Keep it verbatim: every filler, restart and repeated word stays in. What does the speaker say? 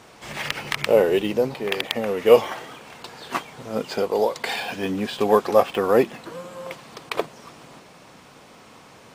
Alrighty then, okay, here we go. Let's have a look. I didn't used to work left or right.